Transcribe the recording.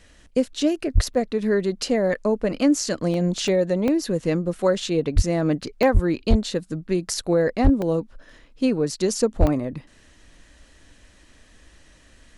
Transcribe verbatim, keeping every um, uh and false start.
If Jake expected her to tear it open instantly and share the news with him before she had examined every inch of the big square envelope, he was disappointed.